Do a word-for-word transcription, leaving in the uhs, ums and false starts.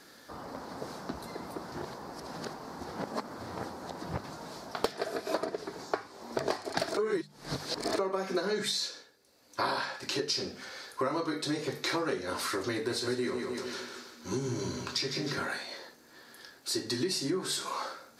We're back in the house. Ah, the kitchen, where I'm about to make a curry after I've made this video. Mmm, chicken curry. C'est delicioso.